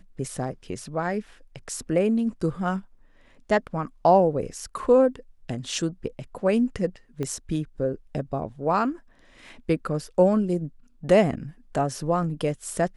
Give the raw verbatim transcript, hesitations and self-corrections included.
beside his wife, explaining to her that one always could and should be acquainted with people above one, because only then does one get set